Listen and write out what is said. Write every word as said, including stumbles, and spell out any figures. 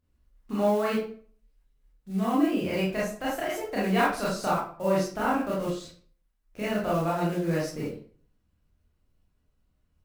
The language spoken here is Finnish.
Moi! No niin, eli tässä esittelyjaksossa olisi tarkoitus kertoa vähän lyhyesti